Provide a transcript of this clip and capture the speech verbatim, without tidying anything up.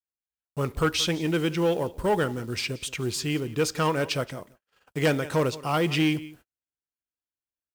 when purchasing individual or program memberships to receive a discount at checkout. Again, that code is I G